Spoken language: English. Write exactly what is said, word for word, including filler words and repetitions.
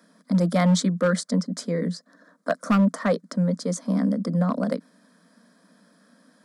And again she burst into tears, but clung tight to Mitya's hand and did not let it